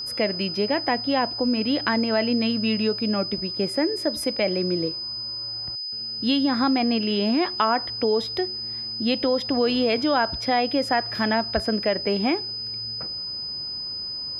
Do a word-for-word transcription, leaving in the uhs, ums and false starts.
कर दीजिएगा ताकि आपको मेरी आने वाली नई वीडियो की नोटिफिकेशन सबसे पहले मिले। ये यहाँ मैंने लिए हैं आठ टोस्ट। ये टोस्ट वही है जो आप चाय के साथ खाना पसंद करते हैं।